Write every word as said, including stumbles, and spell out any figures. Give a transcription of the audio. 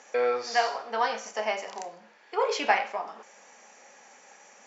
Yes. The the one your sister has at home. Where did she buy it from? Ah?